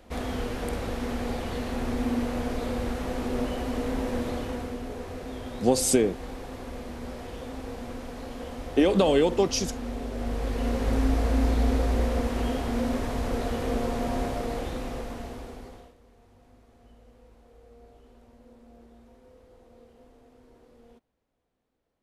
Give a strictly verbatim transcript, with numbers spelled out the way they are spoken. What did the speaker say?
Você. Eu não, eu tô te...